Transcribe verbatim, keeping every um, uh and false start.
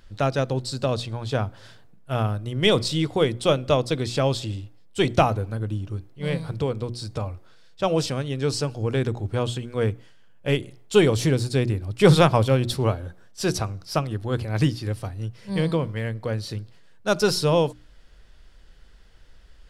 大家都知道的情况下，呃，你没有机会赚到这个消息最大的那个利润，因为很多人都知道了。嗯、像我喜欢研究生活类的股票，是因为，哎，最有趣的是这一点哦，就算好消息出来了，市场上也不会给它立即的反应，因为根本没人关心。嗯、那这时候，